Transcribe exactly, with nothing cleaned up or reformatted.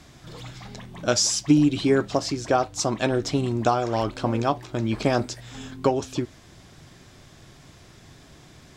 a speed here, plus he's got some entertaining dialogue coming up, and you can't go through